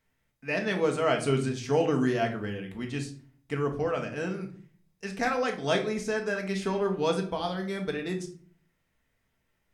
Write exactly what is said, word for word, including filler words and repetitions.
then it was, all right, so is his shoulder re-aggravated? Can we just get a report on that? And then it's kind of like lightly said that like his shoulder wasn't bothering him, but it is.